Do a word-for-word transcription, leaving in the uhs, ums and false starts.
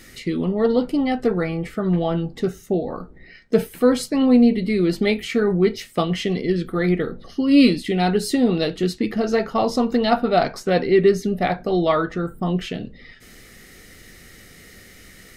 two, and we're looking at the range from one to four. The first thing we need to do is make sure which function is greater. Please do not assume that just because I call something f of x that it is in fact the larger function.